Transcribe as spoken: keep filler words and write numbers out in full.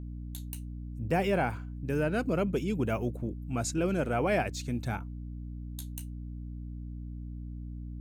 Da'ira da zanen murabba'i guda uku masu launin rawaya a cikinta.